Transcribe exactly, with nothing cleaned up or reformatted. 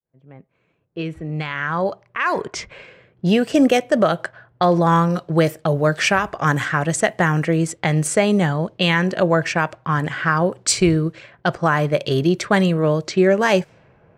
Management is now out. You can get the book along with a workshop on how to set boundaries and say no, and a workshop on how to apply the eighty twenty rule to your life